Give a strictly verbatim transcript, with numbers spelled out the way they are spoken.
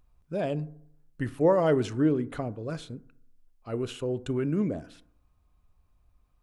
Then, before I was really convalescent, I was sold to a new mast.